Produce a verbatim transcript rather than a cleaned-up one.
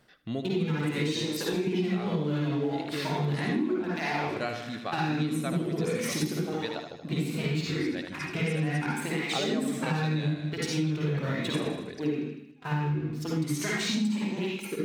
Immunizations, so we begin all learn more from them about wrażliwa, um, niesamowicie sensytywna kobieta o these injuries, getting their vaccinations. Um, the team did a great job with um, some distraction techniques.